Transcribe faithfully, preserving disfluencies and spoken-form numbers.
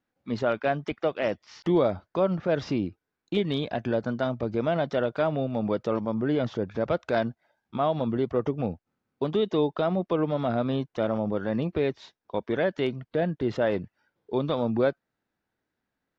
misalkan TikTok Ads. Dua, konversi. Ini adalah tentang bagaimana cara kamu membuat calon pembeli yang sudah didapatkan mau membeli produkmu. Untuk itu, kamu perlu memahami cara membuat landing page, copywriting, dan desain untuk membuat